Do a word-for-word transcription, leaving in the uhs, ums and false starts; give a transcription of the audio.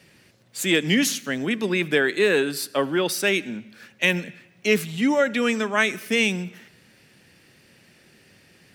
See, at New Spring, we believe there is a real Satan. And if you are doing the right thing,